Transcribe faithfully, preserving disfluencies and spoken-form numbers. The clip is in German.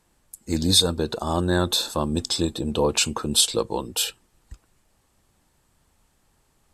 Elisabeth Ahnert war Mitglied im Deutschen Künstlerbund.